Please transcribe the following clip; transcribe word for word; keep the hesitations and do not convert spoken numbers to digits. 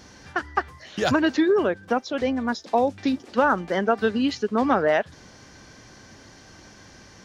Ja. Maar natuurlijk, dat soort dingen moest altijd doen. En dat bewijst het nog maar weer.